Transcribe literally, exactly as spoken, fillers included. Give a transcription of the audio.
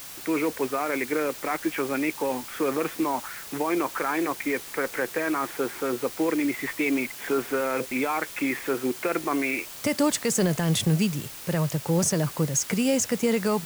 tu že opozarjali, gre praktično za neko svojevrstno vojno krajino, ki je prepletena s, s zapornimi sistemi, s, z jarki, s, z utrdbami. Te točke se natančno vidi, prav tako se lahko razkrije, iz katerega